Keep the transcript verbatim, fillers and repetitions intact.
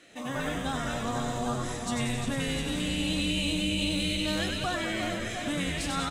जिब्रील पर